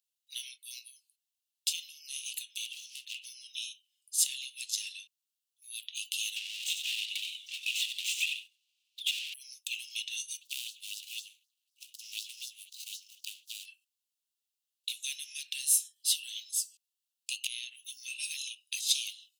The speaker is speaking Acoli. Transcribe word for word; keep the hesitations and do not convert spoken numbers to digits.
Uganda Martyrs Shrines kigero i Malakal achiel.